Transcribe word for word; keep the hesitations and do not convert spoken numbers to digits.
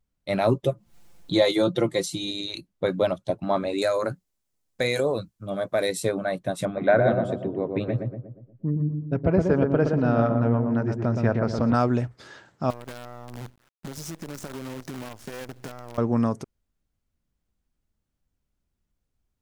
en auto y hay otro que sí, pues bueno, está como a media hora, pero no me parece una distancia muy larga, no sé tú qué opinas. Mm, Me parece, me parece una, una- una distancia razonable. Ahora, no sé si tienes alguna última oferta o alguna otra.